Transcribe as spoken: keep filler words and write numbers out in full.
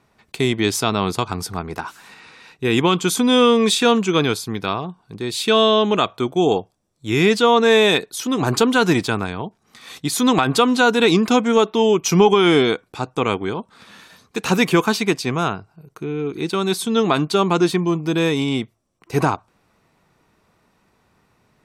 케이비에스 아나운서 강승화입니다. 예, 이번 주 수능 시험 주간이었습니다. 이제 시험을 앞두고 예전에 수능 만점자들 있잖아요. 이 수능 만점자들의 인터뷰가 또 주목을 받더라고요. 근데 다들 기억하시겠지만 그 예전에 수능 만점 받으신 분들의 이 대답,